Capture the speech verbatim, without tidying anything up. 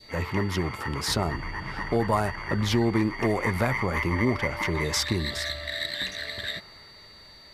they can absorb from the sun, or by absorbing or evaporating water through their skins.